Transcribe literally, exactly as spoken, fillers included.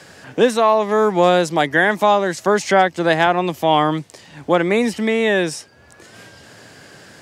This Oliver was my grandfather's first tractor they had on the farm. What it means to me is